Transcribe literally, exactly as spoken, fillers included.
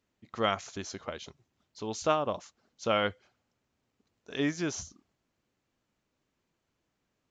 graph this equation. So we'll start off. So the easiest